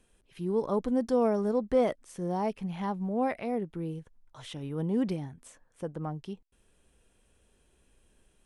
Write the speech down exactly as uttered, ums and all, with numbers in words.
If you will open the door a little bit so that I can have more air to breathe, I'll show you a new dance," said the monkey.